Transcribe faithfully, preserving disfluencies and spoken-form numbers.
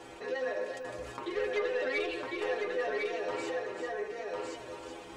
You gonna give it three? You gonna give it three?